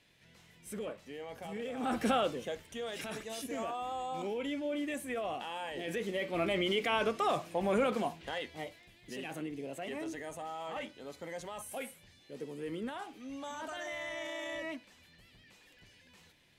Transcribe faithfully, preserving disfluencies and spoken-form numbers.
すごいデュエマカード、デュエマカードひゃくきゅうまい使ってきますよ。もりもりですよ。はい、ぜひねこのねミニカードと本物付録もはい一緒に遊んでみてくださいね。ゲットしてください。よろしくお願いします。はい、ということでみんなまたねー。